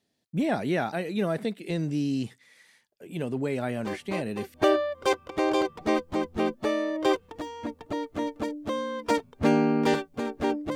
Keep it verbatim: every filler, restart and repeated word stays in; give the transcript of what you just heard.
Yeah, yeah. I, you know, I think in the, you know, the way I understand it, if